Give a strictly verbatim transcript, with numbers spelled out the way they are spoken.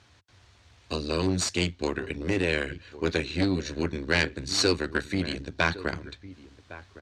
A lone skateboarder in midair with a huge wooden ramp and silver graffiti in the background.